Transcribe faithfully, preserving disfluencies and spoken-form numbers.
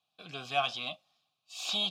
le verrier, fit